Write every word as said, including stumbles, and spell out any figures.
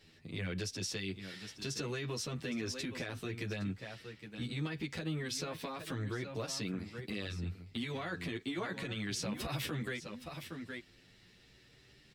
You know, just to say, you know, just, to, just say, to label something as too Catholic, then, Catholic then you might be cutting yourself off from great blessing, from great and blessing. you are you are cutting yourself off from great.